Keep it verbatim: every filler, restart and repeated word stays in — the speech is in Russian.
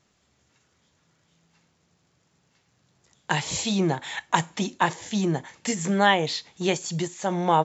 афина а ты афина ты знаешь я себе сама